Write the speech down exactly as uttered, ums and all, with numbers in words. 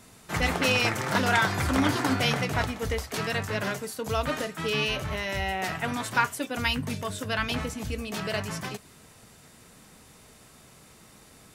Perché, allora, sono molto contenta infatti di poter scrivere per questo blog, perché eh, è uno spazio per me in cui posso veramente sentirmi libera di scrivere.